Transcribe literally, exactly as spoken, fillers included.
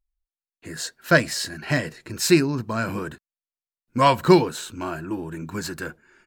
his face and head concealed by a hood. "Of course, my Lord Inquisitor,"